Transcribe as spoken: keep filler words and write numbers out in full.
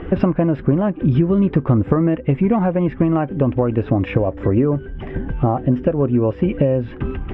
If some kind of screen lock, you will need to confirm it. If you don't have any screen lock, don't worry, this won't show up for you. Uh, instead, what you will see is